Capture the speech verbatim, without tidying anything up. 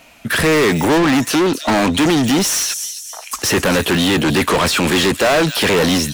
Créé Grow Little en deux mille dix. C'est un atelier de décoration végétale qui réalise